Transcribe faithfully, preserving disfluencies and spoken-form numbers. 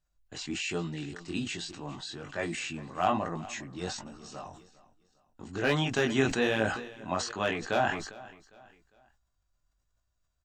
освещенный электричеством, сверкающий мрамором чудесных зал. В гранит одетая Москва-река